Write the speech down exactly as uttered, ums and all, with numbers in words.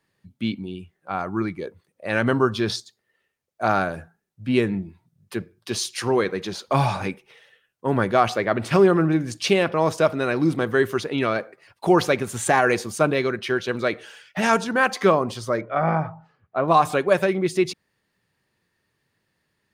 beat me uh, really good. And I remember just uh, being de- destroyed, like just, oh, like, oh my gosh, like I've been telling you I'm going to be this champ and all this stuff. And then I lose my very first, you know, of course, like it's a Saturday. So Sunday I go to church. Everyone's like, hey, how'd your match go? And it's just like, ah, oh, I lost. Like, well, I thought you were going to be a state champ.